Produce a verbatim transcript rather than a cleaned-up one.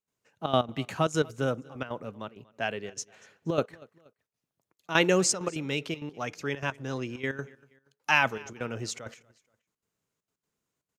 um, because of the amount of money that it is. Look, I know somebody making like three and a half mil a year, average. We don't know his structure.